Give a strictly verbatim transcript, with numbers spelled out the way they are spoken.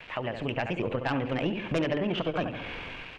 حول سبل تعزيز اطر التعاون الثنائي بين البلدين الشقيقين.